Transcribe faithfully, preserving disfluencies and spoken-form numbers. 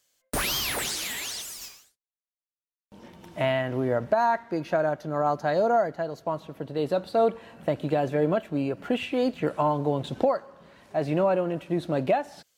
And we are back. Big shout out to Noral Toyota, our title sponsor for today's episode. Thank you guys very much. We appreciate your ongoing support. As you know, I don't introduce my guests.